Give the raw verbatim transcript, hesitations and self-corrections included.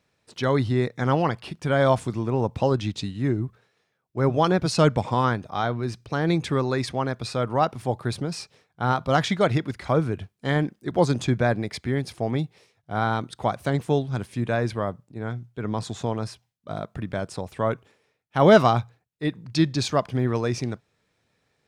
It's Joey here, and I want to kick today off with a little apology to you. We're one episode behind. I was planning to release one episode right before Christmas, uh, but I actually got hit with COVID, and it wasn't too bad an experience for me. Um, I was quite thankful. Had a few days where I, you know, a bit of muscle soreness, uh, pretty bad sore throat. However, it did disrupt me releasing the